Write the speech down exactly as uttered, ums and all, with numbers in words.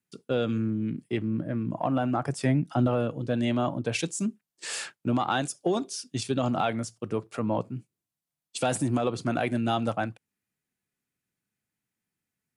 ähm, eben im Online-Marketing andere Unternehmer unterstützen. Nummer eins. Und ich will noch ein eigenes Produkt promoten. Ich weiß nicht mal, ob ich meinen eigenen Namen da rein